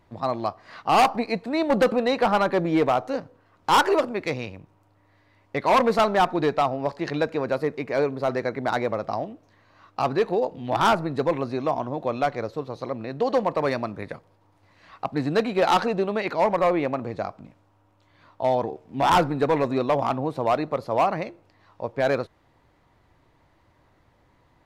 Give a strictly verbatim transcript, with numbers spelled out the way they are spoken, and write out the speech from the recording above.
सुभान अल्लाह, आपने इतनी मुद्दत में नहीं कहा ना कभी ये बात, आखिरी वक्त में कहे हैं। एक और मिसाल मैं आपको देता हूँ, वक्त की किल्लत की वजह से एक और मिसाल देकर के मैं आगे बढ़ता हूँ। आप देखो, मुआज़ बिन जबल रज़ी अल्लाह अन्हु को अल्लाह के रसूल सल्लल्लाहु अलैहि वसल्लम ने दो दो मरतबा यमन भेजा। अपनी ज़िंदगी के आखिरी दिनों में एक और मरतबा यमन भेजा आपने। और मुआज़ बिन जबल रज़ी अल्लाह अन्हु सवारी पर सवार हैं और प्यारे